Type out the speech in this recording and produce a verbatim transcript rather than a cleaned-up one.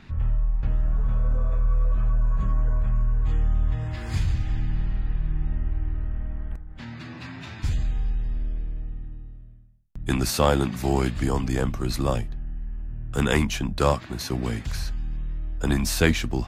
In the silent void beyond the Emperor's light, an ancient darkness awakes, an insatiable